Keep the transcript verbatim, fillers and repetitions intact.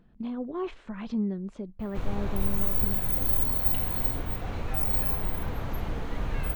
Now why frighten them, said Pelageo, then remarking.